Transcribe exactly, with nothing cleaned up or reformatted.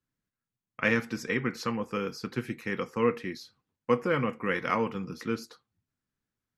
I have disabled some of the certificate authorities, but they are not grayed out in this list.